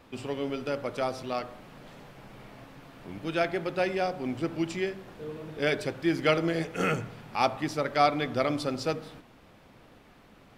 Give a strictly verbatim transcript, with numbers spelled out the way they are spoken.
दूसरों को मिलता है पचास लाख, उनको जाके बताइए, आप उनसे पूछिए। छत्तीसगढ़ में आपकी सरकार ने एक धर्म संसद